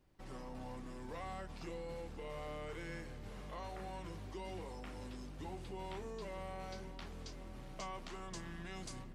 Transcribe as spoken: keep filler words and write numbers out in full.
I wanna rock your body. I wanna go, I wanna go for a ride. I've been the music